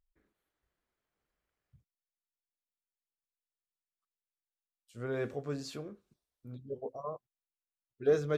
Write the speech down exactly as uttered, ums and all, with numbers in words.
Tu veux les propositions? Numéro un, Blaise